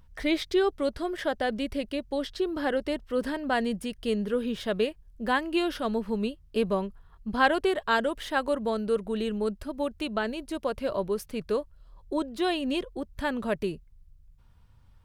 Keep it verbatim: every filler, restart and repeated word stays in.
খ্রিষ্টীয় প্রথম শতাব্দী থেকে পশ্চিম ভারতের প্রধান বাণিজ্যিক কেন্দ্র হিসাবে গাঙ্গেয় সমভূমি এবং ভারতের আরব সাগর বন্দরগুলির মধ্যবর্তী বাণিজ্য পথে অবস্থিত উজ্জয়িনীর উত্থান ঘটে।